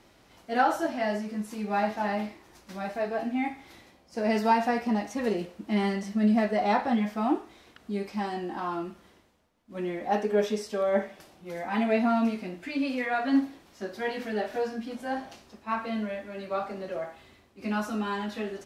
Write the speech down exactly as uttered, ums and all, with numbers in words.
It also has, you can see Wi-Fi, the Wi-Fi button here. So it has Wi-Fi connectivity, and when you have the app on your phone, you can, um, when you're at the grocery store, you're on your way home, you can preheat your oven so it's ready for that frozen pizza to pop in right when you walk in the door. You can also monitor the